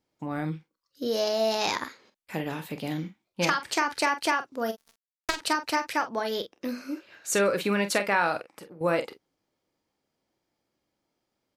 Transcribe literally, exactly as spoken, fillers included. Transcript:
Warm? Yeah. Cut it off again. Yeah. Chop, chop, chop, chop, boy. Chop, chop, chop, chop, boy. Mm-hmm. So if you want to check out what